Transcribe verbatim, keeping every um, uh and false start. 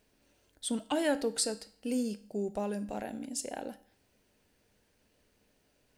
Sun ajatukset liikkuu paljon paremmin siellä.